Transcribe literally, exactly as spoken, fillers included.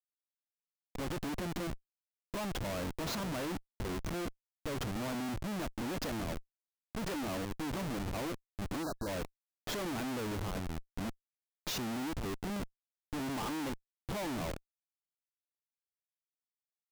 為咗幾分鐘，剛才嗰三位屠夫就從外面牽入另一隻牛，呢隻牛到咗門口唔肯入來，雙眼淚下如雨。前面嘅屠夫用猛力拖牛，